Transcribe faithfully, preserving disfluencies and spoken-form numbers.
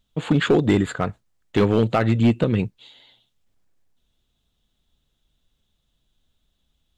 Eu fui em show deles, cara. Tenho vontade de ir também.